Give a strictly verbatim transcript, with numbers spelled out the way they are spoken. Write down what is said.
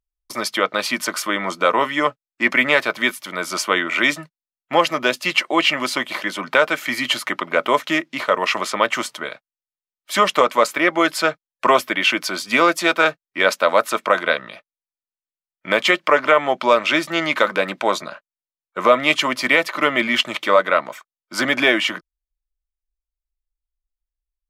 относиться к своему здоровью и принять ответственность за свою жизнь, можно достичь очень высоких результатов физической подготовки и хорошего самочувствия. Все, что от вас требуется, просто решиться сделать это и оставаться в программе. Начать программу «План жизни» никогда не поздно. Вам нечего терять, кроме лишних килограммов, замедляющих